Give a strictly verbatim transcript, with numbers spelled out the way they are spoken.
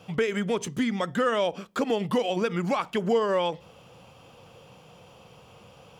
Baby, won't you be my girl? Come on, girl, let me rock your world.